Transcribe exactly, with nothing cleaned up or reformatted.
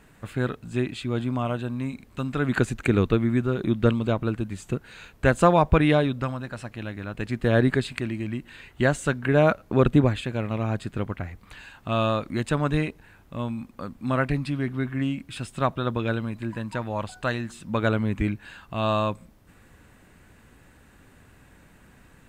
फेर जे शिवाजी महाराजांनी तंत्र विकसित केलं होतं विविध युद्धांमध्ये आपल्याला ते दिसतं, त्याचा वापर या युद्धामध्ये कसा केला गेला, त्याची तयारी कशी केली गेली, या सगळ्यावरती भाष्य करणारा हा चित्रपट आहे। याच्यामध्ये मराठ्यांची वेगवेगळी शस्त्र आपल्याला बघायला मिळतील, त्यांच्या वॉर स्टाईल्स बघायला मिळतील,